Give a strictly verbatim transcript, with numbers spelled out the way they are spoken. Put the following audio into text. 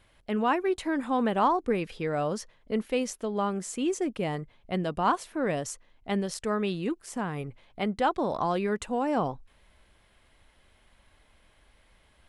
And why return home at all, brave heroes, and face the long seas again, and the Bosphorus, and the stormy Euxine, and double all your toil?